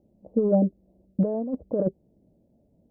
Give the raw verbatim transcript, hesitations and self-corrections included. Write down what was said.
ചെയ്യാൻ ബോണസ് കുറയ്ക്കും.